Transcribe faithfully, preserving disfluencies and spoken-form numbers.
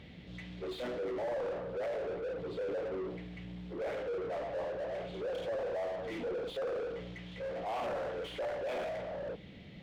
It's simply more relevant than to say that we, we're going to do about one of that. So that's what a lot of people that serve and honor and respect that.